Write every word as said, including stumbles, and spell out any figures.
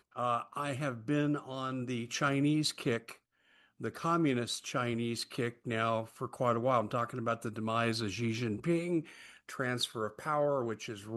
Uh, I have been on the Chinese kick, the communist Chinese kick now for quite a while. I'm talking about the demise of Xi Jinping, transfer of power, which is